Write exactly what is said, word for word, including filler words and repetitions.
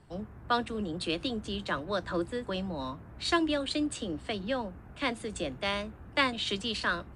帮助您决定及掌握投资规模。商标申请费用看似简单，但实际上